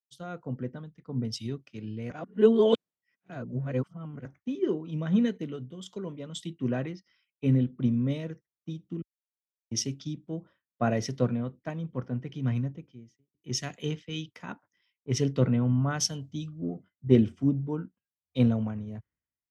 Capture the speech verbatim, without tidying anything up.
estaba completamente convencido que él era partido. Imagínate, los dos colombianos titulares en el primer título de ese equipo para ese torneo tan importante que imagínate que ese esa F A Cup es el torneo más antiguo del fútbol en la humanidad.